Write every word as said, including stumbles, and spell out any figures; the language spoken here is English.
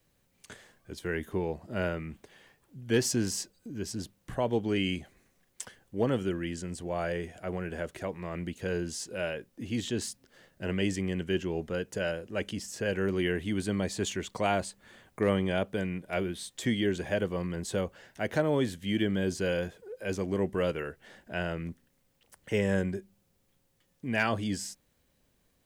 That's very cool. Um, this is this is probably one of the reasons why I wanted to have Kelton on, because uh, he's just an amazing individual. But uh, like he said earlier, he was in my sister's class growing up, and I was two years ahead of him, and so I kind of always viewed him as a as a little brother. Um, and now he's